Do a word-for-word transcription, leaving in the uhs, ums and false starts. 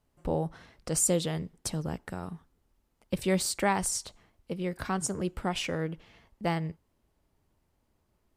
decision to let go. If you're stressed, if you're constantly pressured, then